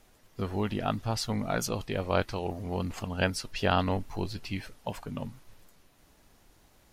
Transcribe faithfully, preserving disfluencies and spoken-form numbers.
Sowohl die Anpassungen als auch die Erweiterungen wurden von Renzo Piano positiv aufgenommen.